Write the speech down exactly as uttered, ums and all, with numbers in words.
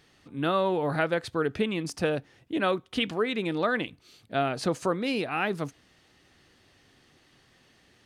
know or have expert opinions to, you know, keep reading and learning. Uh, so for me, I've